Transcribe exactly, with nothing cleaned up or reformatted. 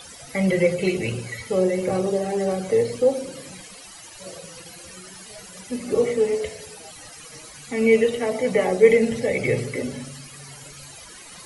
and directly weak. So like आलू दम लगाते हैं इसको, go for it, and you just have to dab it inside your skin.